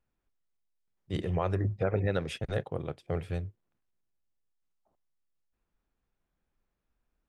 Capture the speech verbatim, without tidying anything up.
دي المعادلة دي بتتعمل هنا مش هناك ولا بتتعمل فين؟